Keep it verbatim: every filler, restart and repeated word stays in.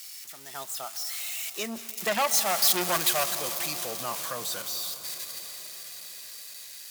From the health talks. In the health talks, we want to talk about people, not process.